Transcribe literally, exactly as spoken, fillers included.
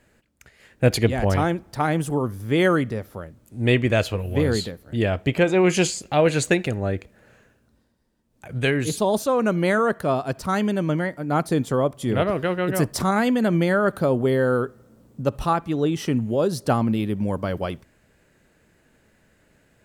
That's a good yeah, point. Time, times were very different. Maybe that's what it was. Very different. Yeah, because it was just, I was just thinking, like, there's... It's also in America, a time in America, not to interrupt you. No, no, go, go, it's go. It's a time in America where the population was dominated more by white people.